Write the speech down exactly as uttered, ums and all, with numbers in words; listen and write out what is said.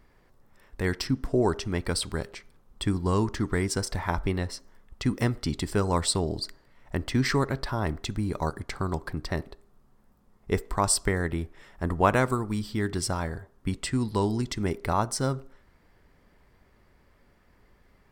They are too poor to make us rich, too low to raise us to happiness, too empty to fill our souls, and too short a time to be our eternal content. If prosperity and whatever we here desire be too lowly to make gods of,